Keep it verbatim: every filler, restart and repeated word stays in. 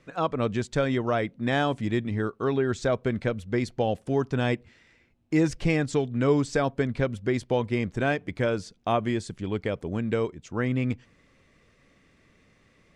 Up, and I'll just tell you right now, if you didn't hear earlier, South Bend Cubs baseball for tonight is canceled. No South Bend Cubs baseball game tonight because, obvious, if you look out the window, it's raining.